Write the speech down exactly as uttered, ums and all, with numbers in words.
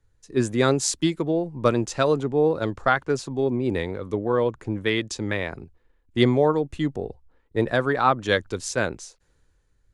is the unspeakable but intelligible and practicable meaning of the world conveyed to man, the immortal pupil, in every object of sense.